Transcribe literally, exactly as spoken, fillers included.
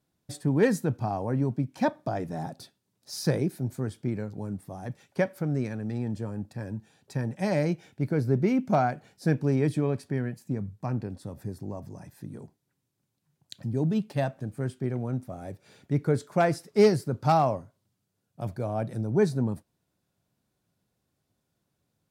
who is the power, you'll be kept by that, safe in First Peter one five, kept from the enemy in John ten ten a, because the B part simply is you'll experience the abundance of his love life for you. And you'll be kept in First Peter one five because Christ is the power of God and the wisdom of